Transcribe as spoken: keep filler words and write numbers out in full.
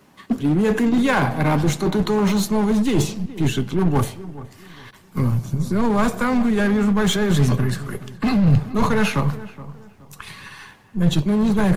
Привет, Илья, рада, что ты тоже снова здесь, пишет Любовь. Вот. У вас там, я вижу, большая жизнь происходит. Ну, хорошо. Значит, ну не знаю,